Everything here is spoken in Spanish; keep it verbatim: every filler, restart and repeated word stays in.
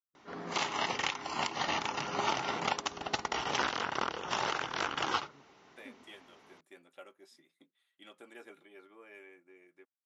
Te entiendo, te entiendo, claro que sí. Y no tendrías el riesgo de de de